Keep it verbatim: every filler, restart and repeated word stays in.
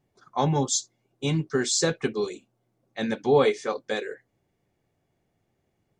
almost imperceptibly, and the boy felt better.